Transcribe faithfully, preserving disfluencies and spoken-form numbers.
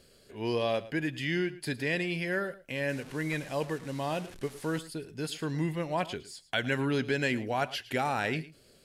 We'll uh, bid adieu to Danny here and bring in Albert Nahmad. But first, this for Movement Watches. I've never really been a watch guy,